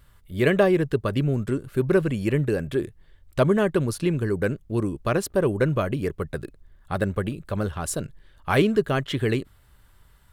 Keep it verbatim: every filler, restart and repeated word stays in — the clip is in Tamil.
இரண்டாயிரத்து பதிமூன்று ஃபிப்ரவரி இரண்டு அன்று தமிழ்நாட்டு முஸ்லிம்களுடன் ஒரு பரஸ்பர உடன்பாடு ஏற்பட்டது, அதன்படி கமல்ஹாசன் ஐந்து காட்சிகளை